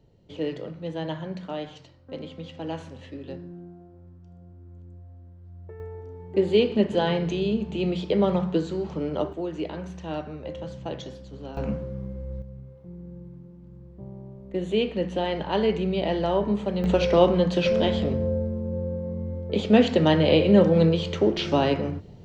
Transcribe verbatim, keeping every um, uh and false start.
und mir seine Hand reicht, wenn ich mich verlassen fühle. Gesegnet seien die, die mich immer noch besuchen, obwohl sie Angst haben, etwas Falsches zu sagen. Gesegnet seien alle, die mir erlauben, von dem Verstorbenen zu sprechen. Ich möchte meine Erinnerungen nicht totschweigen.